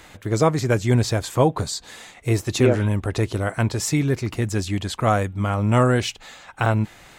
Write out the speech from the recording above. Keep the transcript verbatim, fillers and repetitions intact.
Because obviously that's UNICEF's focus, is the children yeah. in particular. And to see little kids, as you describe, malnourished and